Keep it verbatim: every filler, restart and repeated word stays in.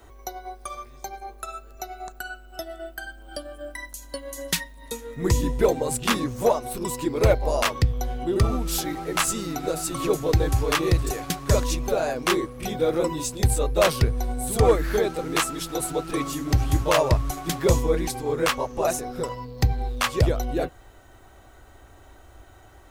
Мы ебем мозги вам с русским рэпом. Мы лучшие эм си на всей ебаной планете. Как читаем мы, пидорам не снится даже. Свой хейтер, мне смешно смотреть ему в ебало. Ты говоришь, что рэп опасен? Я, я